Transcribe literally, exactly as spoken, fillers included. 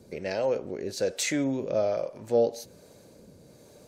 Now it is a two uh, volts